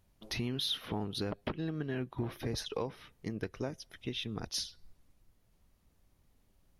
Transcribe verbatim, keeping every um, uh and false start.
Teams from the preliminary group faced off in the classification matches.